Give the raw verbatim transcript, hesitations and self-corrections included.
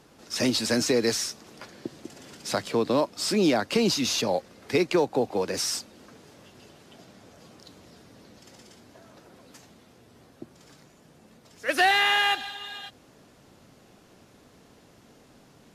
選手宣誓です。先ほどの杉谷拳士主将、帝京高校です。先生。